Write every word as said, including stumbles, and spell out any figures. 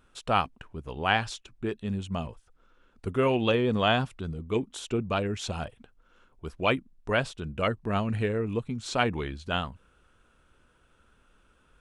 stopped with the last bit in his mouth. The girl lay and laughed, and the goat stood by her side, with white breast and dark brown hair, looking sideways down.